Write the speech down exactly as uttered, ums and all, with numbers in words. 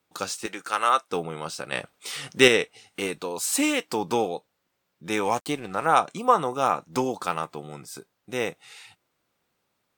化してるかなと思いましたね。で、えっと、静と動で分けるなら、今のが動かなと思うんです。で、